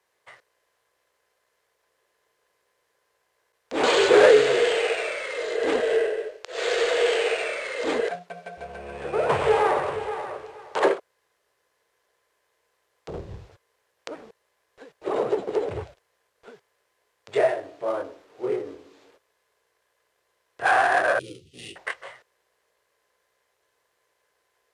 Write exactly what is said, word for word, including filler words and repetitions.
Jan Fun wins.